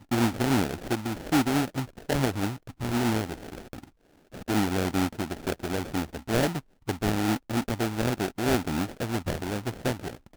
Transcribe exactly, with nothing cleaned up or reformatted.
in general should be feeding and quieting upon the nervous system, stimulating to the circulation of the blood, the brain, and other vital organs of the body of the subject.